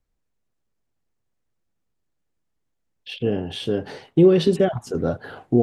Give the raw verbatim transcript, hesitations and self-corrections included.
是是，因为是这样子的。